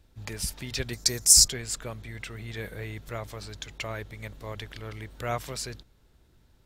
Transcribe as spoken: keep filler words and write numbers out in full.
This Peter dictates to his computer. He, he prefers it to typing and particularly prefers it